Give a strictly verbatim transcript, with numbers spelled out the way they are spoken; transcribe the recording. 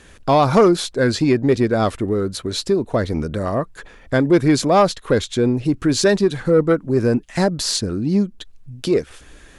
Our host, as he admitted afterwards, was still quite in the dark, and with his last question he presented Herbert with an absolute gift.